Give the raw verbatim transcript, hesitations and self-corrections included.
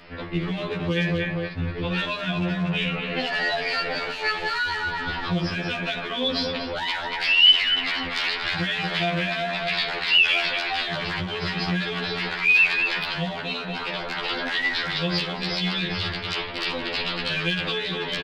Y como después podemos aprender José Santa Cruz, Rey Barrera, Moni, dos oficinas, Alberto y